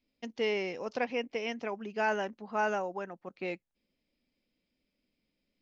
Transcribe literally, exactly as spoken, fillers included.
gente- otra gente entra obligada, empujada o bueno, porque